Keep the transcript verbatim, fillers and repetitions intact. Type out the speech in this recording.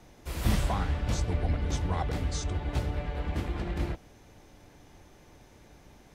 He finds the woman is robbing the store.